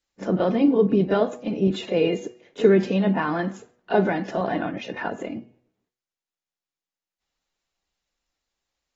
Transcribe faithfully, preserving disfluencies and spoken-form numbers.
rental building will be built in each phase to retain a balance of rental and ownership housing.